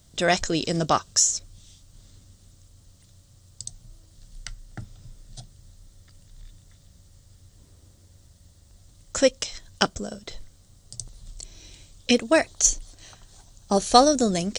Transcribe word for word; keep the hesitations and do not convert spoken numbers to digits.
directly in the box. Click Upload. It worked! I'll follow the link